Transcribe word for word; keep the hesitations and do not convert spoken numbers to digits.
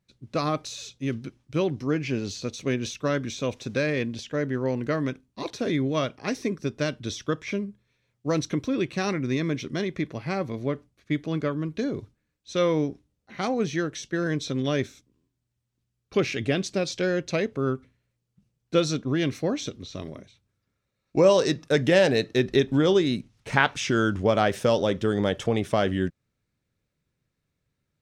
dots, you b- build bridges. That's the way you describe yourself today and describe your role in the government. I'll tell you what, I think that that description runs completely counter to the image that many people have of what people in government do. So how was your experience in life push against that stereotype, or does it reinforce it in some ways? Well, it again, it it, it really captured what I felt like during my twenty-five year